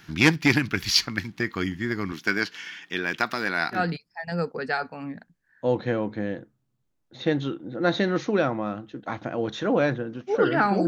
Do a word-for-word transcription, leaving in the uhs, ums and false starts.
bien tienen precisamente, coincide con ustedes en la etapa de la... 要离开那个国家公园。OK OK， 限制那限制数量吗？就啊，反正我其实我也觉得就确实。数量